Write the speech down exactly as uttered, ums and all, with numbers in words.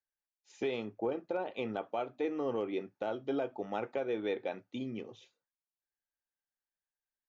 Se encuentra en la parte nororiental de la comarca de Bergantiños.